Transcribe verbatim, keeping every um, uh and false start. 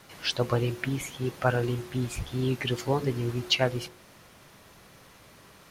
Чтобы Олимпийские и Паралимпийские игры в Лондоне увенчались